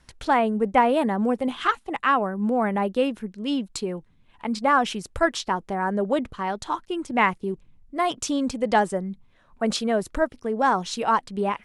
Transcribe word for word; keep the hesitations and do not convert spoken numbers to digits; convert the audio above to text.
playing with Diana more than half an hour more than I gave her leave to, and now she's perched out there on the woodpile talking to Matthew, nineteen to the dozen, when she knows perfectly well she ought to be at